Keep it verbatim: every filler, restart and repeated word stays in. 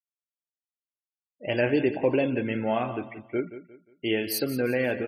Elle avait des problèmes de mémoire depuis peu, et elle somnolait à